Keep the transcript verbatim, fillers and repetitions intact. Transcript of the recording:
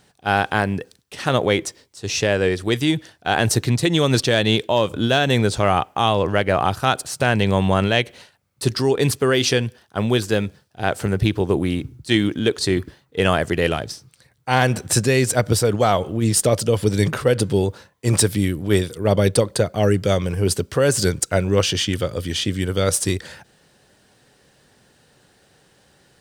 uh, and cannot wait to share those with you uh, and to continue on this journey of learning the Torah al regel achat, standing on one leg, to draw inspiration and wisdom uh, from the people that we do look to in our everyday lives. And today's episode, wow, we started off with an incredible interview with Rabbi Doctor Ari Berman, who is the president and Rosh Yeshiva of Yeshiva University.